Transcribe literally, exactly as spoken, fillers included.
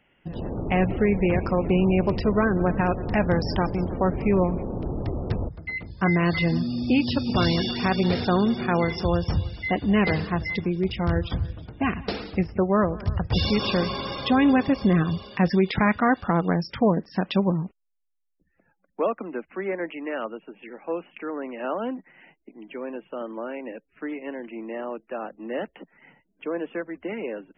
Every vehicle being able to run without ever stopping for fuel. Imagine each appliance having its own power source that never has to be recharged. That is the world of the future. Join with us now as we track our progress towards such a world. Welcome to Free Energy Now. This is your host, Sterling Allen. You can join us online at free energy now dot net. Join us every day as